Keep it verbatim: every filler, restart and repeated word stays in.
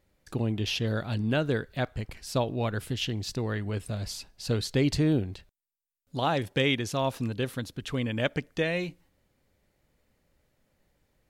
going to share another epic saltwater fishing story with us, so stay tuned. Live bait is often the difference between an epic day